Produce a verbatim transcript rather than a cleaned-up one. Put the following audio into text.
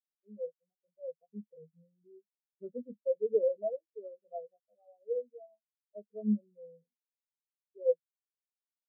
es una cuenta de casi tres mil, no sé si pesos de dólares, pero se la deja pagar a ella. Otro me, me, que